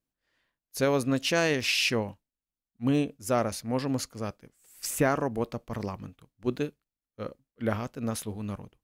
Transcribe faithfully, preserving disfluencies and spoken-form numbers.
Це означає, що ми зараз можемо сказати, вся робота парламенту буде лягати на слугу народу.